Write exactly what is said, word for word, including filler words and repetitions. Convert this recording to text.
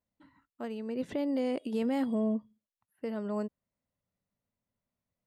और ये मेरी फ्रेंड है, ये मैं हूँ। फिर हम लोगों ने